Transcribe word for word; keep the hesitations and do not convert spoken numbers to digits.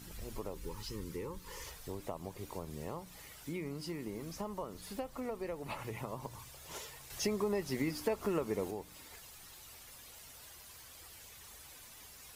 해보라고 하시는데요. 이것도 안 먹힐 것 같네요. 이은실님 삼 번 수다클럽이라고 말해요. 친구네 집이 수다클럽이라고.